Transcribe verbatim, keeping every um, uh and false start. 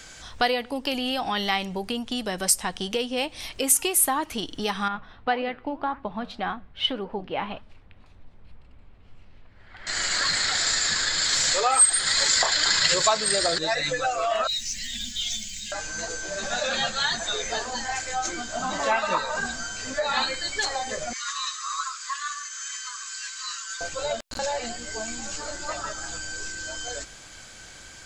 पर्यटकों के लिए ऑनलाइन बुकिंग की व्यवस्था की गई है। इसके साथ ही यहां पर्यटकों का पहुंचना शुरू हो गया है।